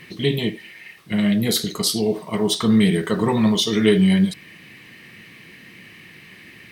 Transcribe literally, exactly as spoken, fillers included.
вступлении несколько слов о русском мире. К огромному сожалению, я не